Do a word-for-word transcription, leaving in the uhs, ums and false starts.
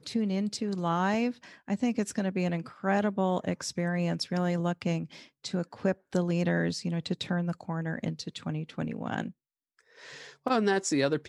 tune into live, I think it's going to be an incredible experience, really looking to equip the leaders, you know, to turn the corner into twenty twenty-one. Well, and that's the other